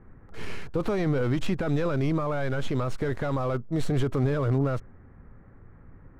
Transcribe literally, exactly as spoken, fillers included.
Toto im vyčítam nielen im, ale aj našim maskerkám, ale myslím, že to nie je len u nás.